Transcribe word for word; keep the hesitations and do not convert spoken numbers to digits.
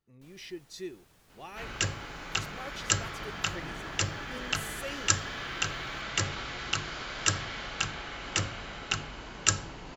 And you should too. Why? Because March is about to get crazy. Insane.